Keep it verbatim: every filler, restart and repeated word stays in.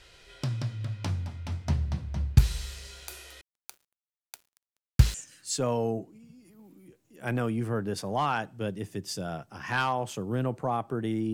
So I know you've heard this a lot, but if it's a, a house or rental property,